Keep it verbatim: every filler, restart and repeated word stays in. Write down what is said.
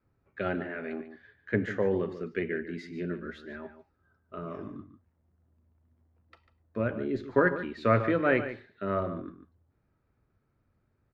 Gunn having control of the bigger D C universe now. Um, but he's quirky, so I feel like um,